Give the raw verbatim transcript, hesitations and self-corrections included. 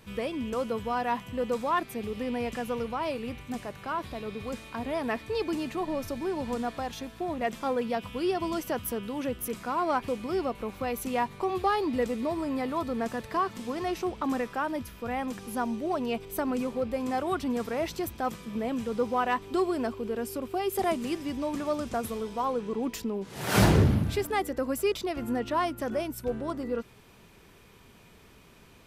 День льодовара. Льодовар – це людина, яка заливає лід на катках та льодових аренах. Ніби нічого особливого на перший погляд. Але, як виявилося, це дуже цікава, особлива професія. Комбайн для відновлення льоду на катках винайшов американець Френк Замбоні. Саме його день народження врешті став днем льодовара. До винаходу ресурфейсера лід відновлювали та заливали вручну. шістнадцятого січня відзначається День свободи від